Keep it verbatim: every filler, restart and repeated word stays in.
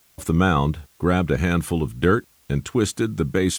off the mound, grabbed a handful of dirt, and twisted the base